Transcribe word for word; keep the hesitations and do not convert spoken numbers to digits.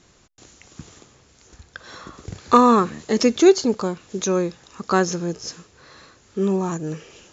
а это тетенька джой оказывается ну ладно